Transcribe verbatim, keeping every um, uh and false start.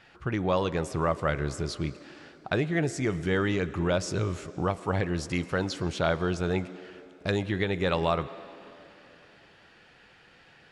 pretty well against the Rough Riders this week. I think you're going to see a very aggressive Rough Riders defense from Shivers. I think, I think you're going to get a lot of